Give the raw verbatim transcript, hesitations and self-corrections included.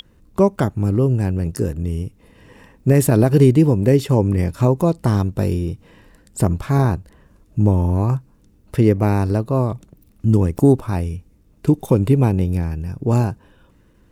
ก็กลับมาร่วมงานวันเกิดนี้ในสารคดีที่ผมได้ชมเนี่ยเขาก็ตามไปสัมภาษณ์หมอพยาบาลแล้วก็หน่วยกู้ภัยทุกคนที่มาในงานนะว่า